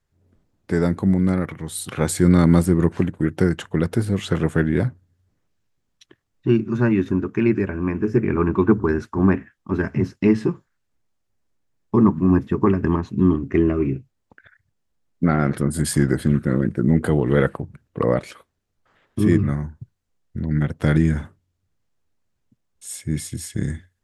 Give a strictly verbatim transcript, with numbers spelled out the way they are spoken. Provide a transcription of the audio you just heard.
Te dan como una ros- ración nada más de brócoli cubierta de chocolate, ¿eso se referirá? Sí, o sea, yo siento que literalmente sería lo único que puedes comer. O sea, es eso o no comer chocolate más nunca en la vida. Nada, entonces sí, definitivamente nunca volver a co- probarlo. Sí, Ujú. no, no me hartaría. Sí, sí, sí.